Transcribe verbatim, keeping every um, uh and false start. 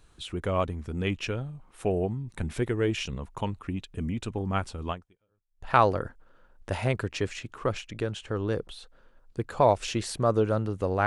regarding the nature, form, configuration of concrete, immutable matter like the pallor, the handkerchief she crushed against her lips, the cough she smothered under the